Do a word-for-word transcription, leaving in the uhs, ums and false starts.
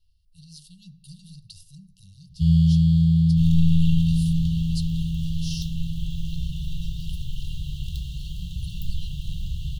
It is very good of him to think that.